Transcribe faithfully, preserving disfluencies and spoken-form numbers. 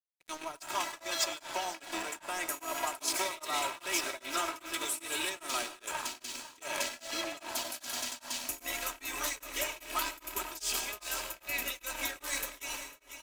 Watch confidential informants do their thing. I'm about to struggle all day. That ain't none of them niggas get a living like that. Yeah. Nigga be real. Yeah. Rock with the sugar. Nigga get real.